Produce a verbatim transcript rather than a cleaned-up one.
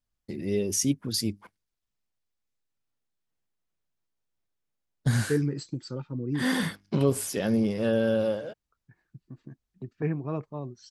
إيه، سيكو سيكو. فيلم اسمه بصراحة مريب. بص يعني آه، يتفهم غلط خالص.